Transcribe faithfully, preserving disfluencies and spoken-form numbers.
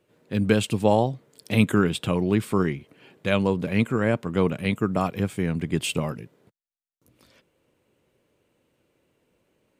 And best of all, Anchor is totally free. Download the Anchor app or go to anchor dot f m to get started.